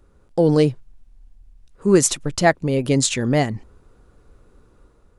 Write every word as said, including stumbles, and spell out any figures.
Only, who is to protect me against your men?